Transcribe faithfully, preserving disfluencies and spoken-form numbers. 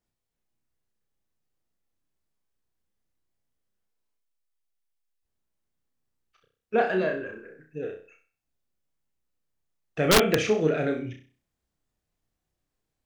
لا لا لا, لا. تمام، ده شغل انا.